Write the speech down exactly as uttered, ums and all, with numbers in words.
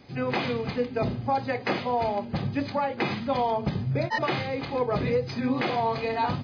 New music, the project is on, just writing songs. Been my A for a bit too long, and I